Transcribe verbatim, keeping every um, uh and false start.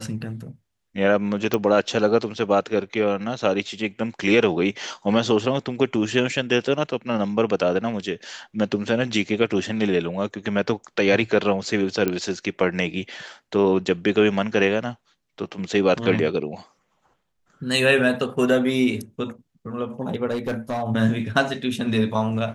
Washington तो। यार अब मुझे तो बड़ा अच्छा लगा तुमसे बात करके, और ना सारी चीजें एकदम क्लियर हो गई। और मैं सोच रहा हूँ तुमको ट्यूशन व्यूशन देते हो ना, तो अपना नंबर बता देना मुझे। मैं तुमसे ना जीके का ट्यूशन ही ले लूंगा, क्योंकि मैं तो तैयारी कर रहा हूँ सिविल सर्विसेज की पढ़ने की। तो जब भी कभी मन करेगा ना, तो तुमसे ही बात कर लिया हाँ। करूंगा। नहीं भाई, मैं तो खुद अभी खुद मतलब पढ़ाई पढ़ाई करता हूँ, मैं भी कहाँ से ट्यूशन दे पाऊंगा।